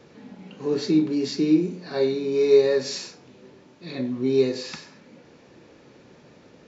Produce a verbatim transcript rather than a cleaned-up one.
O C B C I E A S and V S